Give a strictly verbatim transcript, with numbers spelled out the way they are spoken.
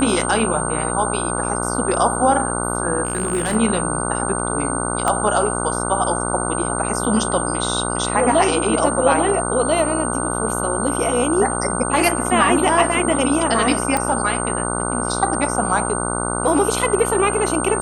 ايوه يعني هو بي- بحسه بيأفور في في انه بيغني لم- لحبيبته، يعني بيأفور قوي في وصفها او في حبه ليها، بحسه مش طب مش مش حاجه والله بصي، حقيقيه او طب طبيعيه. والله والله يا رنا اديله فرصه، والله في اغاني لا دي حاجه تحس ان انا عايزه تسمعيها انا عايزه تقولي اغنيها انا معاه. نفسي يحصل معايا كده، لكن مفيش حد بيحصل معاه كده. ما هو ما فيش حد بيحصل معاه كده، عشان كده